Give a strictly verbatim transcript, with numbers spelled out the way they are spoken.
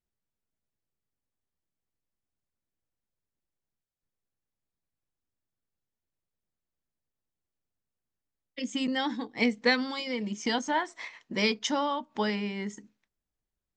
Y sí, no, están muy deliciosas. De hecho, pues